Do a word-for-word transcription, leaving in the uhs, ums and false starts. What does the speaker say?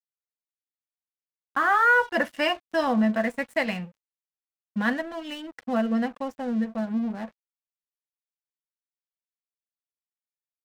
Ah, perfecto, me parece excelente. Mándame un link o alguna cosa donde podamos jugar.